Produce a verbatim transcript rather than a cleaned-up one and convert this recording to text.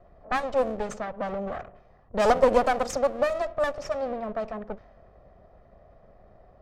Tanjung, Desa Balunggar. Dalam kegiatan tersebut banyak pelaku seni menyampaikan ke